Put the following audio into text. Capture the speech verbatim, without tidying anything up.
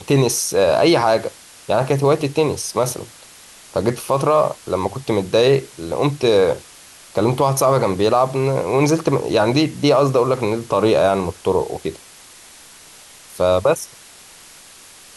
تنس، آه، اي حاجه. يعني أنا كانت هوايتي التنس مثلا. فجيت في فتره لما كنت متضايق، قمت كلمت واحد صاحبي كان بيلعب ن- ونزلت م- يعني دي دي قصدي اقول لك ان دي طريقه يعني من الطرق وكده. فبس.